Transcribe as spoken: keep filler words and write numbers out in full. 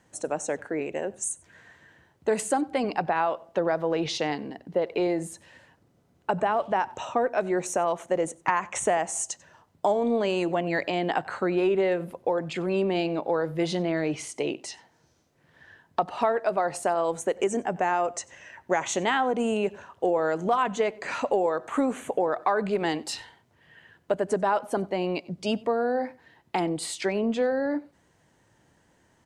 Most of us are creatives. There's something about the revelation that is about that part of yourself that is accessed only when you're in a creative or dreaming or visionary state. A part of ourselves that isn't about rationality or logic or proof or argument, but that's about something deeper and stranger